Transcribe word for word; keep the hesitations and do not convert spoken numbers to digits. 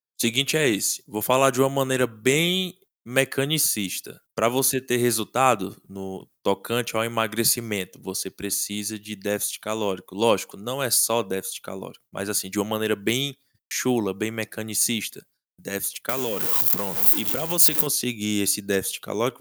O seguinte é esse, vou falar de uma maneira bem mecanicista. Para você ter resultado no tocante ao emagrecimento, você precisa de déficit calórico. Lógico, não é só déficit calórico, mas assim, de uma maneira bem chula, bem mecanicista, déficit calórico, pronto. E para você conseguir esse déficit calórico,